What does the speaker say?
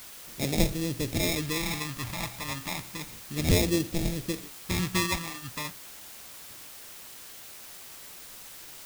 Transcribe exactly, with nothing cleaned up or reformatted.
avrà comunque tra il giorno ventisette ventotto gradi comunque